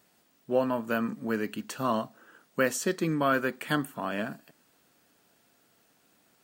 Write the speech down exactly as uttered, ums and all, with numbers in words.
one of them with a guitar, were sitting by the campfire